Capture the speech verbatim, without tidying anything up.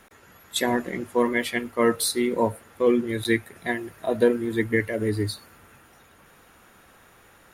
Chart information courtesy of AllMusic and other music databases.